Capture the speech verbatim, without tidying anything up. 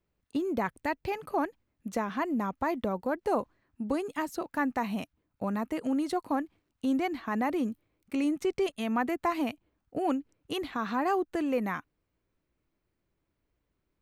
ᱤᱧ ᱰᱟᱠᱛᱟᱨ ᱴᱷᱮᱱ ᱠᱷᱚᱱ ᱡᱟᱦᱟᱱ ᱱᱟᱯᱟᱭ ᱰᱚᱜᱚᱨ ᱫᱚ ᱵᱟᱹᱧ ᱟᱥᱚᱜ ᱠᱟᱱ ᱛᱟᱦᱮᱸ, ᱚᱱᱟᱛᱮ ᱩᱱᱤ ᱡᱚᱠᱷᱚᱱ ᱤᱧᱨᱮᱱ ᱦᱟᱱᱦᱟᱨᱤᱧ ᱠᱞᱤᱱ ᱪᱤᱴ ᱮ ᱮᱢᱟᱫᱮ ᱛᱟᱦᱮᱸ ᱩᱱ ᱤᱧ ᱦᱟᱦᱟᱲᱟ ᱩᱛᱟᱹᱨ ᱞᱮᱱᱟ ᱾